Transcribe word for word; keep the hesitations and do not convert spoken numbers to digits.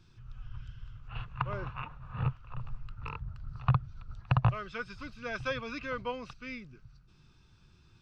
Ouais. Ouais, Michel, c'est sûr que tu l'essayes. Vas-y qu'il y a un bon speed.